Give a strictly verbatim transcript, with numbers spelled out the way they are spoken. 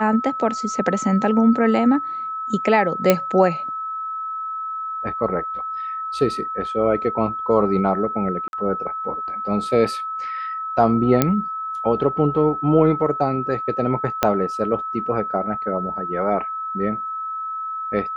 antes por si se presenta algún problema y claro, después. Es correcto. Sí, sí, eso hay que co- coordinarlo con el equipo de transporte. Entonces, también otro punto muy importante es que tenemos que establecer los tipos de carnes que vamos a llevar. Bien, este,